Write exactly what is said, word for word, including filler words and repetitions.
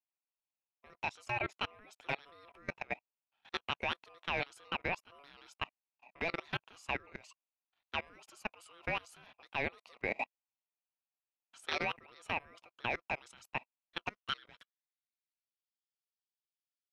Tässä seurasta muisteli niin mahtava, että kaikki mikä olisi hevosten mielestä voinut hetkessä ulos, ja muistissa pysyi vuosi, mikä oli kivua. Silloin kun isä muistutti auttamisesta, he tottelivat.